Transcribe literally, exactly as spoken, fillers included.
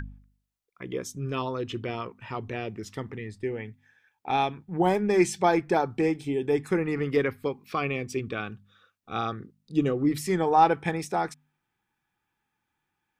I guess, knowledge about how bad this company is doing. Um, when they spiked up big here, they couldn't even get a financing done. Um, you know, we've seen a lot of penny stocks